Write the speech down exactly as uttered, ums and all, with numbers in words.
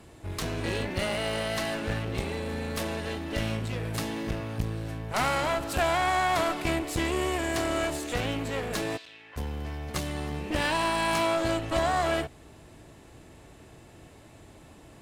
He never knew the danger of talking to a stranger. Now the boy